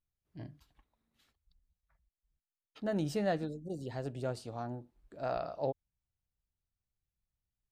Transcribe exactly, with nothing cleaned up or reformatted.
嗯，那你现在就是自己还是比较喜欢呃欧